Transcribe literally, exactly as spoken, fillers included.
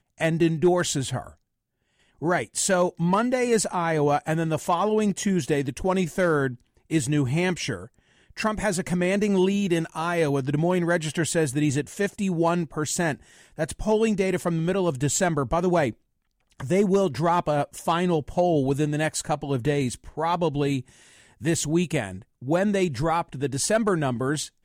and endorses her. Right. So Monday is Iowa, and then the following Tuesday, the twenty-third, is New Hampshire. Trump has a commanding lead in Iowa. The Des Moines Register says that he's at fifty-one percent. That's polling data from the middle of December. By the way, they will drop a final poll within the next couple of days, probably this weekend. When they dropped the December numbers,